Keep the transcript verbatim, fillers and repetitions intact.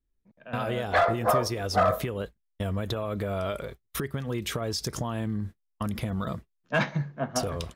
Uh, oh yeah, the enthusiasm, I feel it. Yeah, my dog uh, frequently tries to climb on camera. Uh-huh. So